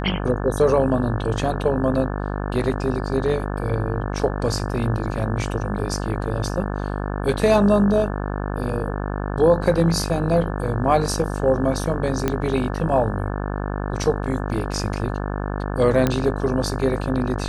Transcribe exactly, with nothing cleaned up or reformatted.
Profesör olmanın, doçent olmanın gereklilikleri e, çok basite indirgenmiş durumda eskiye kıyasla. Öte yandan da e, bu akademisyenler e, maalesef formasyon benzeri bir eğitim almıyor. Bu çok büyük bir eksiklik. Öğrenciyle kurması gereken iletişim